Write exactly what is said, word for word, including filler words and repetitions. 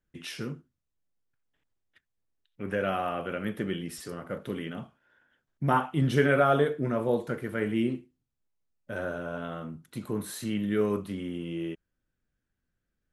ed era veramente bellissima, una cartolina. Ma in generale, una volta che vai lì, eh, ti consiglio di